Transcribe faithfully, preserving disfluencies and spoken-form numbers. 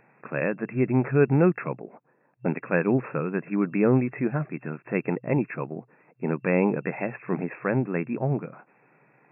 declared that he had incurred no trouble, and declared also that he would be only too happy to have taken any trouble in obeying a behest from his friend Lady Ongar.